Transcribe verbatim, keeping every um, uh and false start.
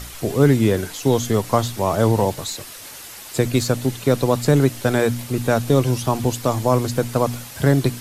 öljyjen suosio kasvaa Euroopassa. Tsekissä tutkijat ovat selvittäneet, mitä teollisuushampusta valmistettavat